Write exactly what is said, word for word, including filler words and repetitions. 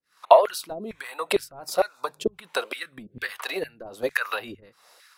और इस्लामी बहनों के साथ साथ बच्चों की तरबियत भी बेहतरीन अंदाज में कर रही है।